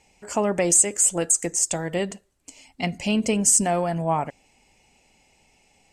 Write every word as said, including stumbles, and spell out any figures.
Color basics, let's get started. And painting snow and water.